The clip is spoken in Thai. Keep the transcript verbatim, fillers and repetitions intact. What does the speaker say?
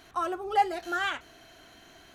อ๋อแล้วเพิ่งเล่นเล็กมาก